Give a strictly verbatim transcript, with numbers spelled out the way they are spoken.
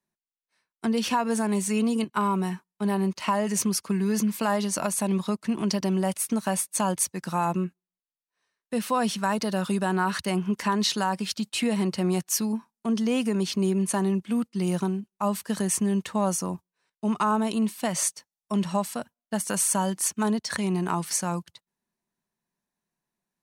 Und ich habe seine sehnigen Arme und einen Teil des muskulösen Fleisches aus seinem Rücken unter dem letzten Rest Salz begraben. Bevor ich weiter darüber nachdenken kann, schlage ich die Tür hinter mir zu und lege mich neben seinen blutleeren, aufgerissenen Torso, umarme ihn fest und hoffe, dass das Salz meine Tränen aufsaugt.